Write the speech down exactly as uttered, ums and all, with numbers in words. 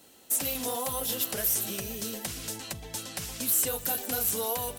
Если можешь, прости, и все как назло